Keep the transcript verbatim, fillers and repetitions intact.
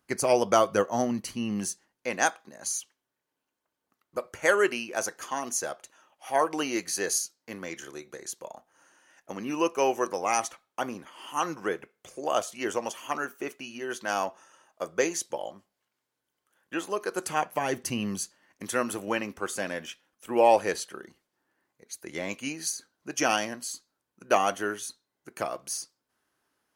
It's all about their own team's ineptness. But parity as a concept hardly exists in Major League Baseball. And when you look over the last, I mean, one hundred plus years, almost one hundred fifty years now of baseball, just look at the top five teams in terms of winning percentage through all history. It's the Yankees, the Giants, the Dodgers, the Cubs.